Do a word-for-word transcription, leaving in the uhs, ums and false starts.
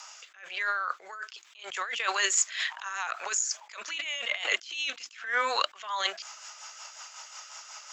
of your work in Georgia was uh, was completed and achieved through volunteering.